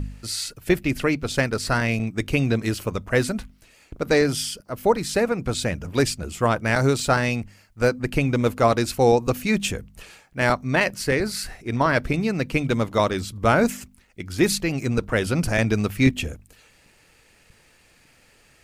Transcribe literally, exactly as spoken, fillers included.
fifty-three percent are saying the kingdom is for the present, but there's forty-seven percent of listeners right now who are saying that the kingdom of God is for the future. Now, Matt says, in my opinion, the kingdom of God is both existing in the present and in the future.